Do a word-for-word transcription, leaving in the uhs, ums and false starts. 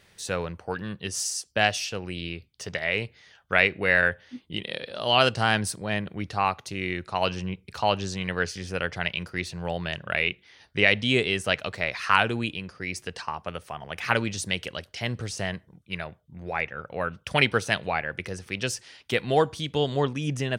so important, especially today, right? Where, you know, a lot of the times when we talk to college and, colleges and universities that are trying to increase enrollment, right? The idea is like, okay, how do we increase the top of the funnel? Like, how do we just make it like ten percent, you know, wider or twenty percent wider? Because if we just get more people, more leads in at